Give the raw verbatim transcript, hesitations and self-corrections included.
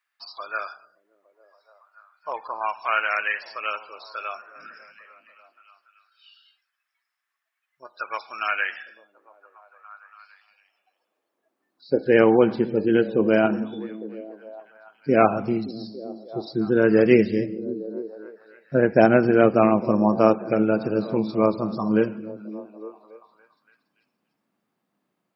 الصلاة أو كما قال عليه الصلاة والسلام متفق عليه. صفحے اول کی فضیلت و بیان کیا حدیث سلسلہ جاری ہے. حضرت انس رضی اللہ عنہ فرماتا کہ اللہ کے رسول صلی اللہ علیہ وسلم